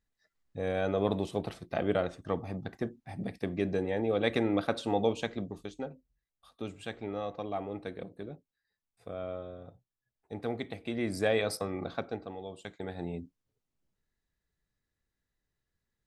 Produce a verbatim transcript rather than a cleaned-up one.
آه، انا برضو شاطر في التعبير على فكره، وبحب اكتب، بحب اكتب جدا يعني، ولكن ما خدتش الموضوع بشكل بروفيشنال، ما خدتوش بشكل ان انا اطلع منتج او كده. فانت ممكن تحكي لي ازاي اصلا اخدت انت الموضوع بشكل مهني يعني؟